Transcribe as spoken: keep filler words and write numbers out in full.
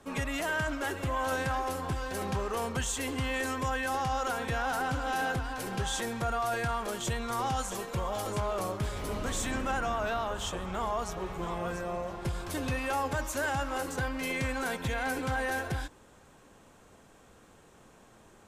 گریندک رویا برو بشین با یار اگر بشین برایم شین ناز بکن بشین برایم شین ناز بکن لیاقت من تمیل نکن